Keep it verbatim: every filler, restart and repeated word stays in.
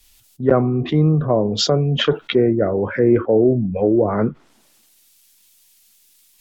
任天堂新出嘅遊戲好唔好玩